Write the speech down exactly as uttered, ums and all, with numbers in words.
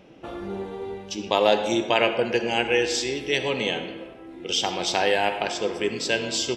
Jumpa lagi para pendengar Resi Dehonian bersama saya Pastor Vincent Su